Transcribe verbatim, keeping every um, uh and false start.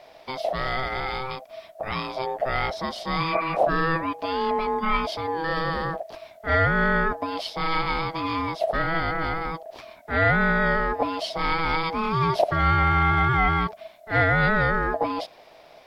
is fate. Raising process for redeeming grace and love. Every satisfied, every satisfied, every